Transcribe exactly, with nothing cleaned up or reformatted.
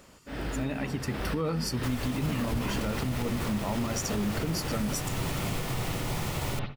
Seine Architektur sowie die Innenraumgestaltung wurden von Baumeister und Künstlern des